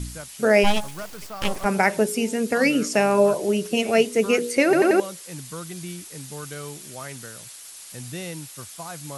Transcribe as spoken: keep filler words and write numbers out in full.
break and come back with season three. So we can't wait to get to it. In Burgundy and Bordeaux wine barrels. And then for five months.